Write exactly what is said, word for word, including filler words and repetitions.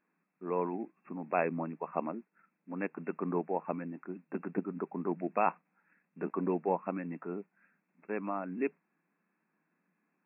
loolu sunu baay moo ñu ko xamal mu nekk dëkkandoo boo xamee ni que dëgg dëgg dëkkandoo bu baax dëkkandoo boo xamee ni que vraiment lépp